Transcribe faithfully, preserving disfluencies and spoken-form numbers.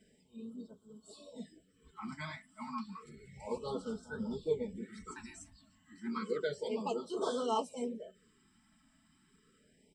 అందుకనే గమనించుకున్నాడు నీకే నేను చూపిస్తాను నాకు ఓటేస్తాను